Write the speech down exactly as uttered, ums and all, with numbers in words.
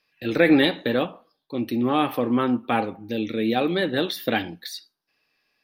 El regne, però, continuava formant part del reialme dels francs.